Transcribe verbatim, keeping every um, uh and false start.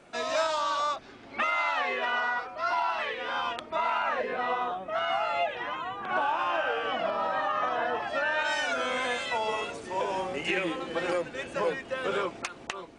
Boom, boom, boom, boom.